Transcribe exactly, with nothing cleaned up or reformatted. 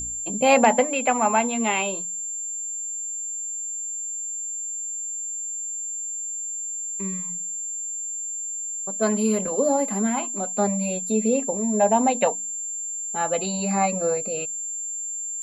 Thế bà tính đi trong vòng bao nhiêu ngày? Ừ. Một tuần thì đủ thôi, thoải mái. Một tuần thì chi phí cũng đâu đó mấy chục. Mà bà đi hai người thì